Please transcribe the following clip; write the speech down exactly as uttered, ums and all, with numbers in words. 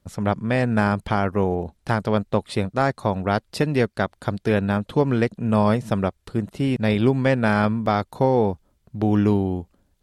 สำหรับแม่น้ำพาโรทางตะวันตกเฉียงใต้ของรัฐเช่นเดียวกับคำเตือนน้ำท่วมเล็กน้อยสำหรับพื้นที่ในลุ่มแม่น้ำบาโคบูลู